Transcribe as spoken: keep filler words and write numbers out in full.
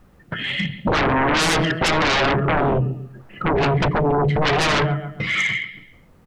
Bueno, no es con, con gente con mucha edad.